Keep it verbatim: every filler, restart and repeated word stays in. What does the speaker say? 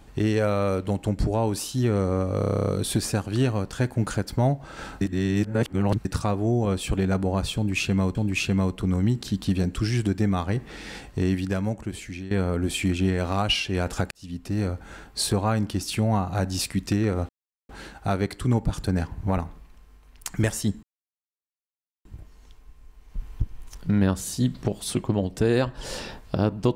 et euh, dont on pourra aussi euh, se servir très concrètement des, des, des travaux sur l'élaboration du schéma, du schéma autonomie qui, qui viennent tout juste de démarrer. Et évidemment que le sujet, euh, le sujet R H et attractivité euh, sera une question à, à discuter euh, avec tous nos partenaires. Voilà. Merci. Merci pour ce commentaire. Euh,